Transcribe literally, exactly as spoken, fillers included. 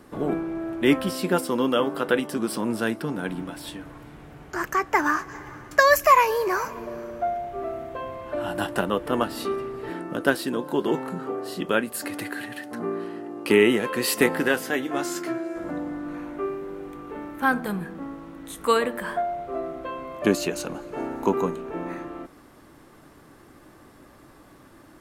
ほう、歴史がその名を語り継ぐ存在となりましょう。分かったわ。どうしたらいいの？あなたの魂で私の孤独を縛り付けてくれると契約してくださいますか？ファントム、聞こえるか？ルシア様、ここに。